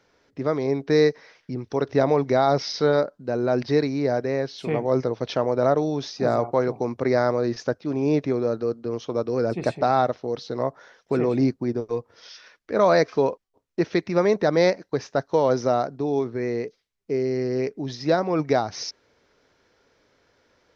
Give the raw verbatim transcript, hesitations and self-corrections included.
Effettivamente importiamo il gas dall'Algeria adesso, una Sì, volta lo facciamo dalla Russia, poi lo esatto. compriamo dagli Stati Uniti o da, da- non so da dove, dal Sì, sì, Qatar forse, no? sì, Quello sì. liquido. Però ecco, effettivamente a me questa cosa dove eh, usiamo il gas